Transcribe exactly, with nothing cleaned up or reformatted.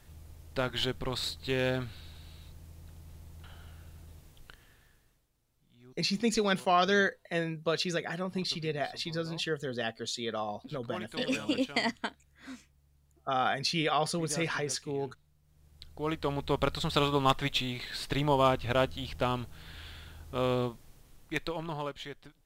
Takže prostě... And she thinks it went farther, and but she's like, I don't think she did. She doesn't sure if there's accuracy at all. No benefit. Yeah. Uh, and she also would say high school. Kvôli tomuto, preto som sa rozhodol na Twitchi ich streamovať, hrať ich tam. Uh, je to o mnoho lepšie.